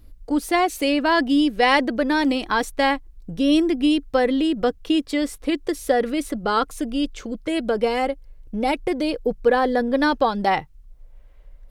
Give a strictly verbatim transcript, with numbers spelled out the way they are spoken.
कुसै सेवा गी वैध बनाने आस्तै, गेंद गी परली बक्खी च स्थित सर्विस बाक्स गी छूह्‌ते बगैर नैट्ट दे उप्परा लंघना पौंदा ऐ।